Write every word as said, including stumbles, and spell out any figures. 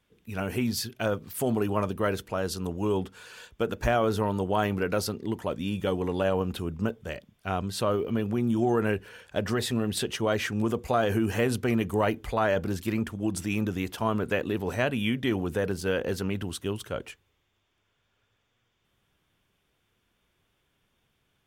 You know, he's uh, formerly one of the greatest players in the world, but the powers are on the wane, but it doesn't look like the ego will allow him to admit that. Um, so, I mean, when you're in a, a dressing room situation with a player who has been a great player but is getting towards the end of their time at that level, how do you deal with that as a as a mental skills coach?